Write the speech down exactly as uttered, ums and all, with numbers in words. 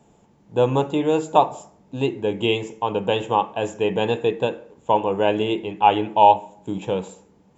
the materials stocks led the gains on the benchmark as they benefited from a rally in iron ore futures